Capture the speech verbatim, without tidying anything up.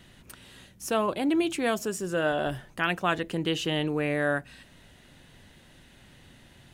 So endometriosis is a gynecologic condition where